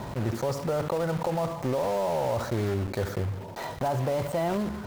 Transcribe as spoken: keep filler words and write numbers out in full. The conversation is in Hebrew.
לתפוס בכל מיני מקומות לא הכי כיפים. ואז בעצם